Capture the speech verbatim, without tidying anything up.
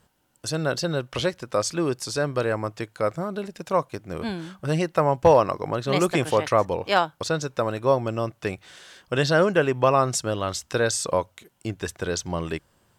Sen när, sen när projektet tar slut så sen börjar man tycka att ah, det är lite tråkigt nu. Mm. Och sen hittar man på något. Man är liksom looking projekt. for trouble. Ja. Och sen sätter man igång med någonting. Och det är en sån här underlig balans mellan stress och inte stress man lik.